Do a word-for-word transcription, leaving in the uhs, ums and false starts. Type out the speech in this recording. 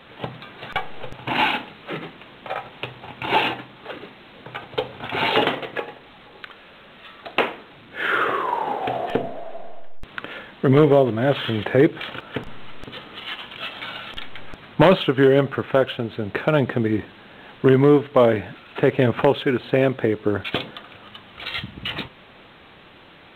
Remove all the masking tape. Most of your imperfections in cutting can be removed by taking a full sheet of sandpaper